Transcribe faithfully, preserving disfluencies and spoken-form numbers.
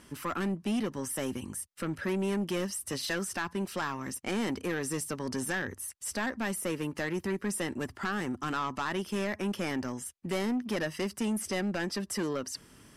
for unbeatable savings. From premium gifts to show-stopping flowers and irresistible desserts, start by saving thirty-three percent with Prime on all body care and candles. Then get a fifteen-stem bunch of tulips